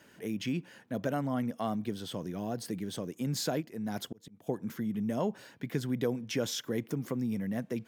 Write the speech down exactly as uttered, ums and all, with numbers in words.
A G. Now, BetOnline um, gives us all the odds. They give us all the insight, and that's what's important for you to know because we don't just scrape them from the internet. They